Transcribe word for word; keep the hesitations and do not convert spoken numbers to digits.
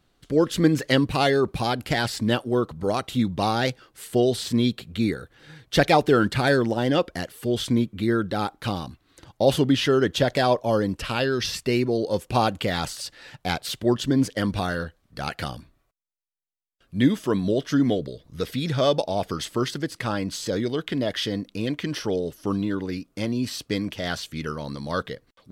Sportsman's Empire Podcast Network, brought to you by Full Sneak Gear. Check out their entire lineup at full sneak gear dot com. Also be sure to check out our entire stable of podcasts at sportsmans empire dot com. New from Moultrie Mobile, the Feed Hub offers first-of-its-kind cellular connection and control for nearly any spin cast feeder on the market.